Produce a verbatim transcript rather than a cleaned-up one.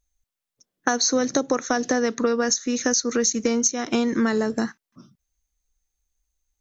Absuelto por falta de pruebas, fija su residencia en Málaga.